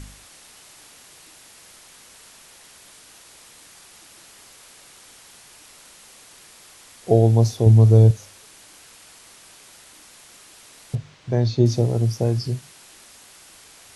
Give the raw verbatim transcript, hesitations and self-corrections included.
O olmazsa olmaz, evet. Ben şey çalarım sadece.